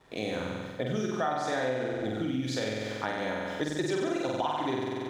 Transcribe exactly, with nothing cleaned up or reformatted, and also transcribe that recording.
am. And who the crowd say I am, and who do you say I am? It's, it's a really evocative